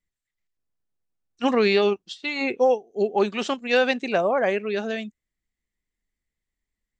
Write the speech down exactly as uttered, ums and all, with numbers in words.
Un ruido, sí, o, o, o incluso un ruido de ventilador, hay ruidos de ventilador.